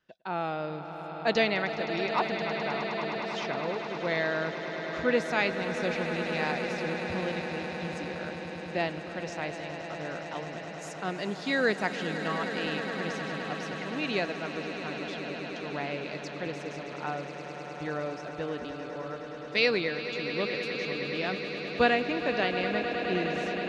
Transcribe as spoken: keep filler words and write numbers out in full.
of a dynamic that we often talk about on this show, where criticizing social media is sort of politically easier than criticizing other elements. Um, and here it's actually not a criticism of social media that members of Congress should be able to array. It's criticism of Bureau's ability or failure to look at social media. But I think the dynamic is